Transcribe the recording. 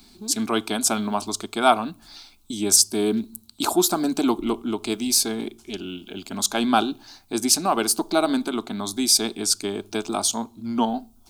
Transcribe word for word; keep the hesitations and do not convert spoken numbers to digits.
Uh-huh. Sin Roy Kent, salen nomás los que quedaron. Y este... Y justamente lo, lo, lo que dice el, el que nos cae mal es, dice, no, a ver, esto claramente lo que nos dice es que Ted Lasso no